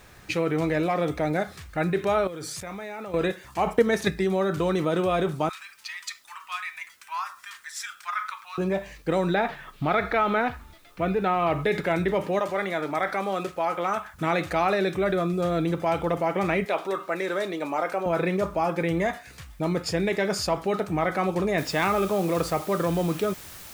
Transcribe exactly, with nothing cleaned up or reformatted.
கிஷோர் இவங்க எல்லாரும் இருக்காங்க. கண்டிப்பாக ஒரு செமையான ஒரு ஆப்டிமைஸ்ட் டீமோட டோனி வருவார், வந்து ஜெயிச்சு கொடுப்பாரு. இன்னைக்கு பார்த்து விசில் பறக்க போகுதுங்க கிரவுண்டில். மறக்காமல் வந்து நான் அப்டேட் கண்டிப்பாக போட போகிறேன், நீங்கள் அதை மறக்காமல் வந்து பார்க்கலாம். நாளைக்கு காலையிலுக்குள்ளாடி வந்து நீங்கள் பார்க்க கூட பார்க்கலாம். நைட்டு அப்லோட் பண்ணிடுவேன். நீங்கள் மறக்காமல் வர்றீங்க, பார்க்குறீங்க. நம்ம சென்னைக்காக சப்போர்ட்டுக்கு மறக்காமல் கொடுங்க. என் சேனலுக்கும் உங்களோட சப்போர்ட் ரொம்ப முக்கியம்.